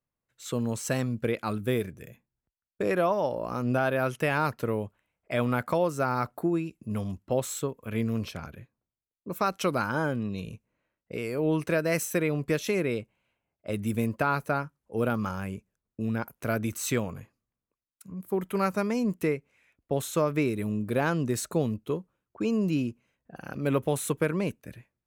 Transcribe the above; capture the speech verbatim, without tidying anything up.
sono sempre al verde. Però andare al teatro è una cosa a cui non posso rinunciare. Lo faccio da anni e oltre ad essere un piacere è diventata oramai una tradizione. Fortunatamente posso avere un grande sconto, quindi eh, me lo posso permettere.